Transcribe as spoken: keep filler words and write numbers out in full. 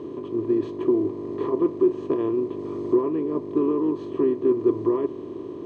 These two covered with sand, running up the little street in the bright